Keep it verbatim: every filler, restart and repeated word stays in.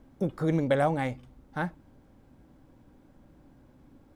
กูคืนมึงไปแล้วไงฮะ